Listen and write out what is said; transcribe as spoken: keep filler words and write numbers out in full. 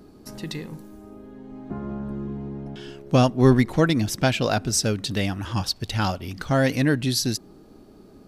to do. Well, we're recording a special episode today on hospitality. Cara introduces